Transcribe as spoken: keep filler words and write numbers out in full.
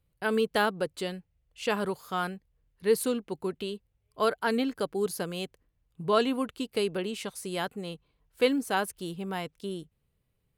امیتابھ بچن، شاہ رخ خان، ریسول پوکوٹی اور انیل کپور سمیت بالی ووڈ کی کئی بڑی شخصیات نے فلم ساز کی حمایت کی۔